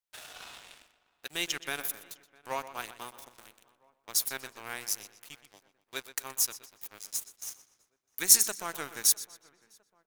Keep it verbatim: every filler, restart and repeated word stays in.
The major benefit brought by Imam Khomeini was familiarizing people with the concept of resistance. This is the part of this